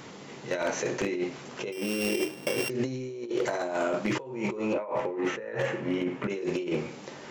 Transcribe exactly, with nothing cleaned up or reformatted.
Yeah, exactly. Okay, we actually uh, before we going out for recess, we play a game.